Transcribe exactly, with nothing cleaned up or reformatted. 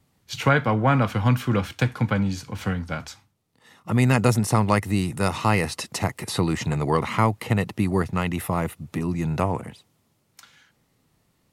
Stripe are one of a handful of tech companies offering that. I mean, that doesn't sound like the, the highest tech solution in the world. How can it be worth ninety-five billion dollars?